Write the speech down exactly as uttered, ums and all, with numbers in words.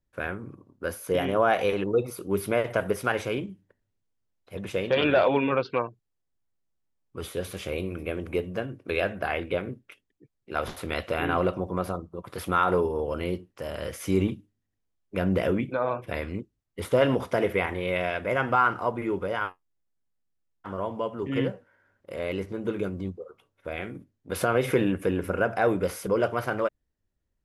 فاهم؟ بس يعني مم. هو الويجز. وسمعت، طب بتسمع لشاهين؟ تحب شاهين شاهين، ولا لا ايه؟ اول مره اسمعه. بص يا اسطى، شاهين جامد جدا بجد، عيل جامد. لو سمعت انا مم. اقول لك، ممكن مثلا ممكن تسمع له اغنيه آه، سيري. جامده قوي. لا. فاهمني؟ ستايل مختلف يعني، آه، بعيدا بقى عن ابي، وبعيدا عن مروان بابلو مم. وكده. آه، الاتنين دول جامدين برضه، فاهم؟ بس انا ماليش في ال... في, ال... في الراب قوي، بس بقول لك مثلا